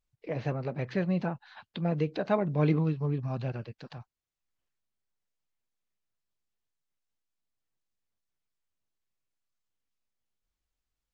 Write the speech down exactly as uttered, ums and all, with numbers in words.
ऐसा मतलब एक्सेस नहीं था, तो मैं देखता था, बट बॉलीवुड मूवीज बहुत ज्यादा देखता था.